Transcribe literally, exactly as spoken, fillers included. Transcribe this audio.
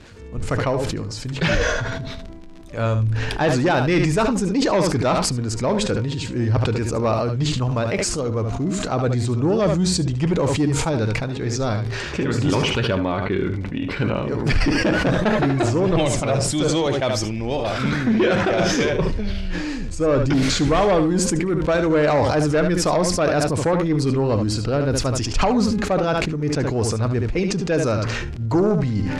und verkauft die uns. Finde ich gut. ähm, also ja, nee, die Sachen sind nicht ausgedacht, zumindest glaube ich das nicht. Ich habe das jetzt aber nicht nochmal extra überprüft, aber die Sonora-Wüste, die gibt es auf jeden Fall, das kann ich euch sagen. Okay, das ist die Lautsprechermarke irgendwie, keine Ahnung. Was hast du so? Ich habe Sonora. Ja. So, die Chihuahua-Wüste gibt es, by the way, auch. Also wir haben hier zur Auswahl erstmal vorgegeben, Sonora-Wüste, dreihundertzwanzigtausend Quadratkilometer groß. Dann haben wir Painted Desert, Gobi,